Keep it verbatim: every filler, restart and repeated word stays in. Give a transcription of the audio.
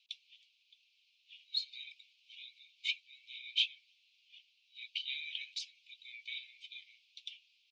Z wielką uwagą przyglądała się, jak ja ręcem pogłębiałem formy.